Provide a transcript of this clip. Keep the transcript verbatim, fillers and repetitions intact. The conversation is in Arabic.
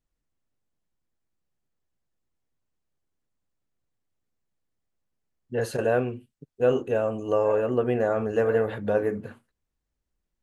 يا سلام. يلا يا الله، يلا بينا يا عم، اللعبة دي أنا بحبها جدا.